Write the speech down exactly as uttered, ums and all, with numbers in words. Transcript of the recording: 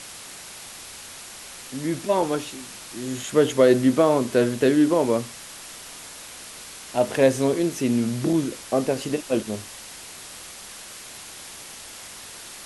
Lupin, moi, je, je sais pas, tu parlais de Lupin, t'as vu, t'as vu Lupin ou pas? Après la saison un, c'est une bouse intersidérale, quoi.